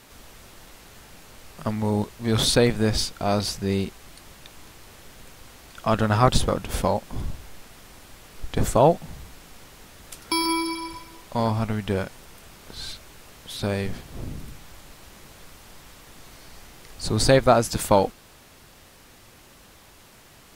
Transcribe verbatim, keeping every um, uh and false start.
and we'll we'll save this as the, I don't know how to spell default. Default? Or how do we do it? S save. So we'll save that as default.